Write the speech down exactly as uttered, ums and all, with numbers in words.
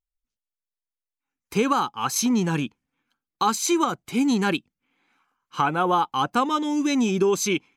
手は足になり、足は手になり、鼻は頭の上に移動し、